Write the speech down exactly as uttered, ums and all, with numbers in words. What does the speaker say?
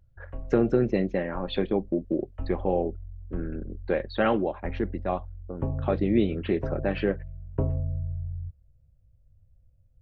增增减减，然后修修补补，最后嗯对，虽然我还是比较嗯靠近运营这一侧，但是